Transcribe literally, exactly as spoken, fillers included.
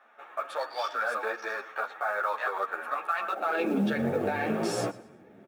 Absorb water. So, they, they transpire also yeah. water. From time to time, we check the tanks.